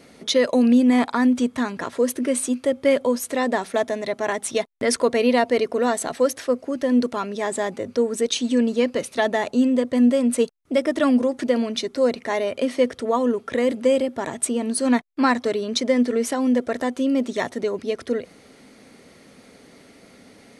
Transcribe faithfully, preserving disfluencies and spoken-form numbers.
O mină antitank a fost găsită pe o stradă aflată în reparație. Descoperirea periculoasă a fost făcută în după-amiaza de douăzeci iunie pe strada Independenței de către un grup de muncitori care efectuau lucrări de reparație în zonă. Martorii incidentului s-au îndepărtat imediat de obiectul